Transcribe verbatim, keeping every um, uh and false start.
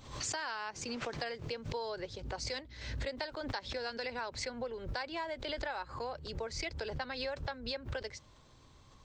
sin importar el tiempo de gestación frente al contagio, dándoles la opción voluntaria de teletrabajo y, por cierto, les da mayor también protección